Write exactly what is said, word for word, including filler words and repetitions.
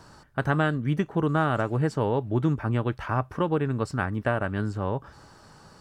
다만 위드 코로나라고 해서 모든 방역을 다 풀어버리는 것은 아니다라면서